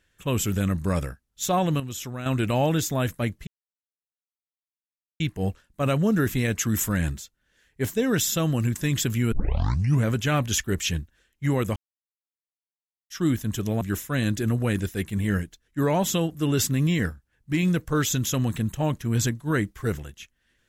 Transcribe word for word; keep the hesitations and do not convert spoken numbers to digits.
closer than a brother. Solomon was surrounded all his life by people, but I wonder if he had true friends. If there is someone who thinks of you as you have a job description, you are the truth into the life of your friend in a way that they can hear it. You're also the listening ear. Being the person someone can talk to is a great privilege.